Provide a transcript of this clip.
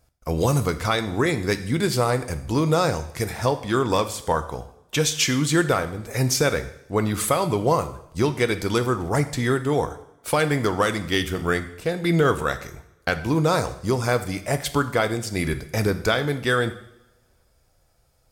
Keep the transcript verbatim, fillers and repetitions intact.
A one-of-a-kind ring that you design at Blue Nile can help your love sparkle. Just choose your diamond and setting. When you've found the one, you'll get it delivered right to your door. Finding the right engagement ring can be nerve-wracking. At Blue Nile, you'll have the expert guidance needed and a diamond guarantee.